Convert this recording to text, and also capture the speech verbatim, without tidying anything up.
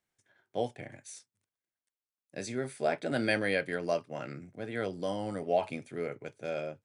Both parents. As you reflect on the memory of your loved one, whether you're alone or walking through it with a